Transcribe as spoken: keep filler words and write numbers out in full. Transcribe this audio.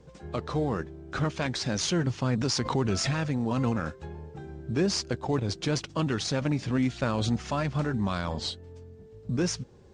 Accord, Carfax has certified this Accord as having one owner. This Accord has just under seventy-three thousand five hundred miles. This